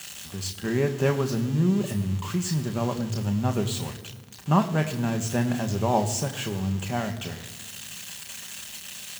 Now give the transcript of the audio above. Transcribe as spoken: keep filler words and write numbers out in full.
This period there was a new and increasing development of another sort, not recognized then as at all sexual in character.